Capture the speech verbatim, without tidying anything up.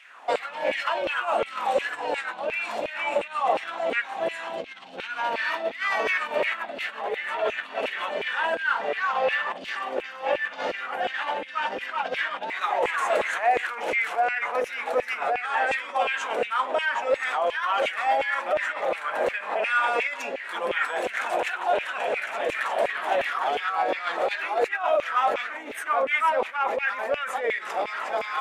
Eccoci, vai così, così, vai. Un bacio, un bacio. Un bacio. Bravo, vedi? Maurizio, Maurizio, qua, qua di fronte.